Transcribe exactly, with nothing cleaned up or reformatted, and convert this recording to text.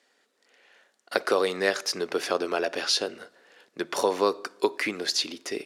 Un corps inerte ne peut faire de mal à personne, ne provoque aucune hostilité.